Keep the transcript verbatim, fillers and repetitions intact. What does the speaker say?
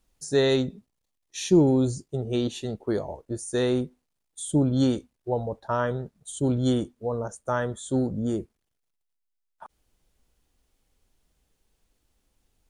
say shoes in Haitian Creole. You say soulier one more time, soulier one last time, soulier.